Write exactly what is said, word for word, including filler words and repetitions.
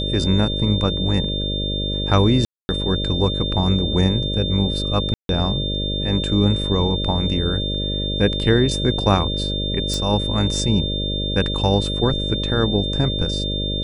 is nothing but wind. How easy therefore to look upon the wind that moves up and down and to and fro upon the earth, that carries the clouds, itself unseen, that calls forth the terrible tempest,